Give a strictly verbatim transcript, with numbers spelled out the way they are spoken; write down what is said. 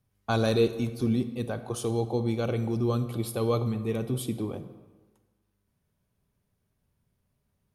Hala ere itzuli eta Kosoboko bigarren guduan kristauak menderatu zituen.